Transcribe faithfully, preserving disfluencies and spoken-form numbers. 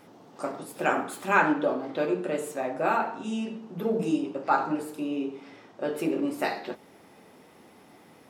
kako stran, strani donatori pre svega i drugi partnerski civilni sektor.